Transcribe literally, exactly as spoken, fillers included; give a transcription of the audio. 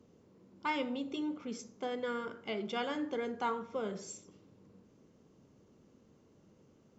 I am meeting Christena at Jalan Terentang first